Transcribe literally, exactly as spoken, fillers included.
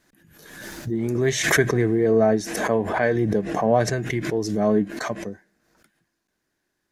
The English quickly realised how highly the Powhatan peoples valued copper.